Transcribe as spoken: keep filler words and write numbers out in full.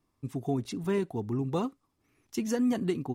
phục hồi chữ V của Bloomberg. Trích dẫn nhận định của